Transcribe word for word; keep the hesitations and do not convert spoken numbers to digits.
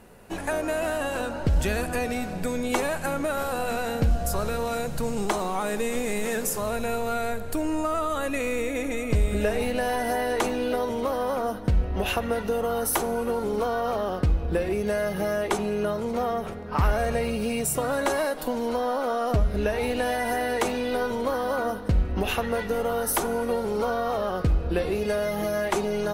جاء للدنيا أمان صلوات الله عليه صلوات الله عليه. لا إله إلا الله محمد رسول الله، لا إله إلا الله عليه صلاة الله. لا إله إلا الله محمد رسول الله، لا إله إلا